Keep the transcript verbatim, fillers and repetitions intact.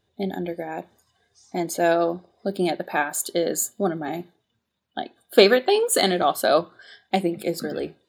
in undergrad. And so looking at the past is one of my like favorite things. And it also, I think, is really